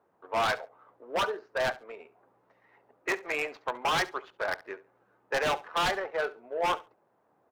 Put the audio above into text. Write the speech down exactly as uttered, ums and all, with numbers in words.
revival. What does that mean? It means, from my perspective, that Al-Qaeda has morphed